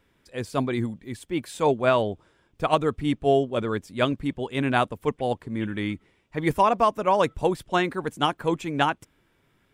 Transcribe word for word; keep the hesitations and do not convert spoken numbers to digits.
as somebody who speaks so well to other people, whether it's young people in and out the football community. Have you thought about that at all? Like post-playing curve, it's not coaching, not